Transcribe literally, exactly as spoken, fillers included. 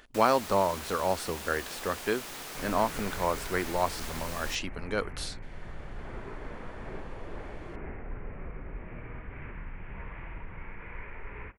Wild dogs are also very destructive, and often cause great losses among our sheep and goats.